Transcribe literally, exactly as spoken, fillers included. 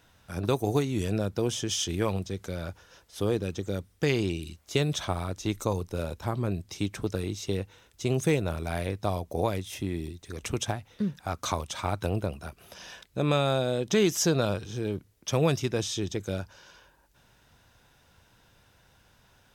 很多国会议员呢都是使用这个所谓的这个被监察机构的他们提出的一些经费呢，来到国外去这个出差、嗯啊、考察等等的。那么这一次呢是成问题的是这个